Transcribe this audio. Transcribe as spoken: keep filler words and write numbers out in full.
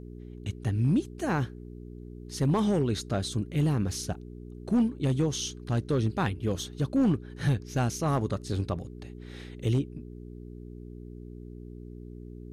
että mitä se mahdollistaisi sun elämässä, kun ja jos, tai toisinpäin, jos ja kun sä saavutat sen sun tavoitteen. Eli